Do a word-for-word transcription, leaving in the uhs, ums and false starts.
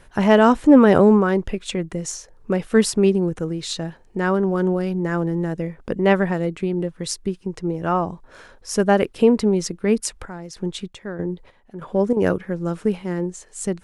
I had often in my own mind pictured this, my first meeting with Alicia, now in one way, now in another, but never had I dreamed of her speaking to me at all, so that it came to me as a great surprise when she turned and, holding out her lovely hands, said